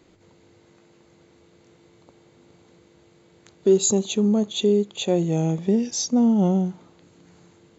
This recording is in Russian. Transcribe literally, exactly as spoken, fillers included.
песня чумачечая весна